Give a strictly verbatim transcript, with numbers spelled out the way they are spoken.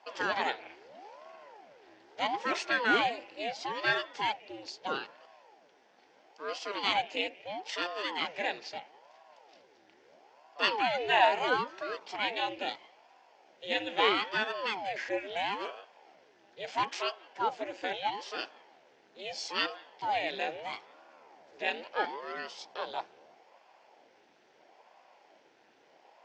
Turn. And first thing out is relativt start. Först relativt känner inga gränser. Den blir nära påträngande. I en värld där människor lever i fortsatt på förföljelse, i svält och elände. Den ånger oss alla.